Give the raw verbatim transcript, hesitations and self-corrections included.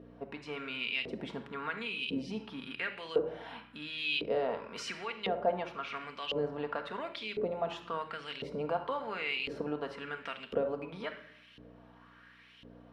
эпидемии и атипичной пневмонии, и Зики, и Эболы. И э, сегодня, конечно же, мы должны извлекать уроки и понимать, что оказались не готовы, и соблюдать элементарные правила гигиены.